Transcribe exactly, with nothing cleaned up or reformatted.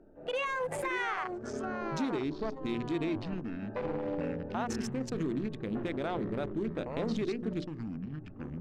Criança! Direito a ter direito. A assistência jurídica integral e gratuita é um direito de